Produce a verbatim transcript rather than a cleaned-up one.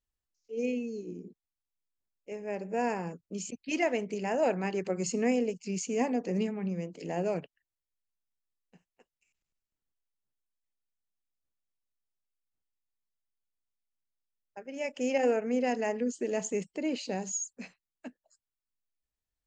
Sí, es verdad. Ni siquiera ventilador, Mario, porque si no hay electricidad no tendríamos ni ventilador. Habría que ir a dormir a la luz de las estrellas.